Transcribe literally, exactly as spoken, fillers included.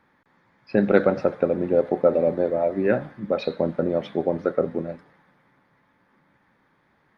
Sempre he pensat que la millor època de la meva àvia va ser quan tenia els fogons de carbonet.